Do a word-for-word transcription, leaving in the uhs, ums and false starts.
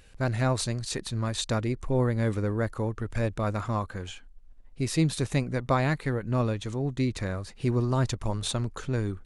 Van Helsing sits in my study poring over the record prepared by the Harkers. He seems to think that by accurate knowledge of all details he will light upon some clue.